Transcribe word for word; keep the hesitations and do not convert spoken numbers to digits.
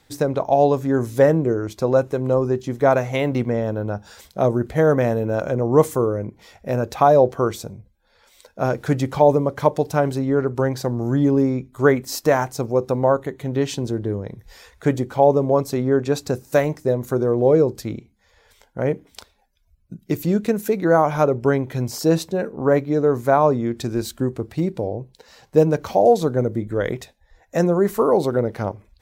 them to all of your vendors to let them know that you've got a handyman and a, a repairman and a, and a roofer and, and a tile person? Uh, could you call them a couple times a year to bring some really great stats of what the market conditions are doing? Could you call them once a year just to thank them for their loyalty, right? If you can figure out how to bring consistent, regular value to this group of people, then the calls are going to be great and the referrals are going to come.